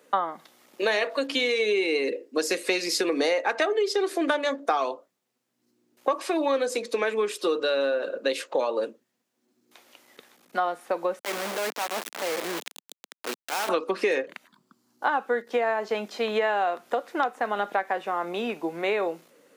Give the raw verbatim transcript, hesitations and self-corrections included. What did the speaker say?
Ah. Na época que você fez o ensino médio, até no ensino fundamental, qual que foi o ano assim, que tu mais gostou da, da escola? Nossa, eu gostei muito da oitava série. Oitava? Por quê? Ah, porque a gente ia todo final de semana pra casa de um amigo meu,